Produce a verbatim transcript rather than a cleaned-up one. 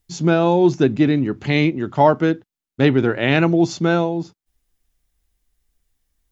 smells that get in your paint, your carpet. Maybe they're animal smells.